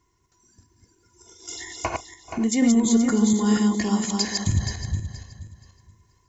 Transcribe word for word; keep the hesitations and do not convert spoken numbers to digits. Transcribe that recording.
Где музыка Майнкрафт?